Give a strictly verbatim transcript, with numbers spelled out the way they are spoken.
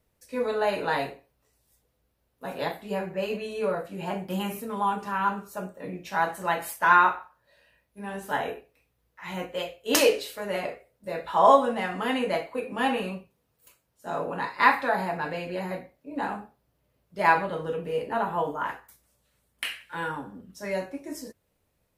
can relate, like, like after you have a baby, or if you hadn't danced in a long time, something you tried to like stop, you know, it's like I had that itch for that, that pole and that money, that quick money. So when I, after I had my baby, I had, you know, dabbled a little bit, not a whole lot. Um, so yeah, I think this is